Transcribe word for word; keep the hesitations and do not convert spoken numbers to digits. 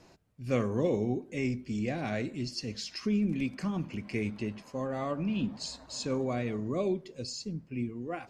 The Row A P I is extremely complicated for our needs, so I wrote a simply wrapped